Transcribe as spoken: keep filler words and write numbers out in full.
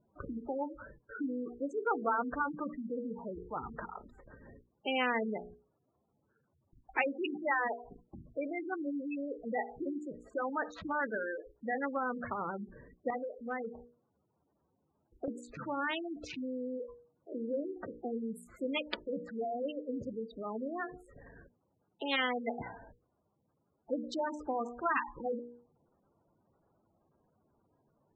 people who, this is a rom-com for people who hate rom-coms. And I think that it is a movie that thinks it's so much smarter than a rom-com that it, like, it's trying to wink and cynic its way into this romance, and it just falls flat. Like,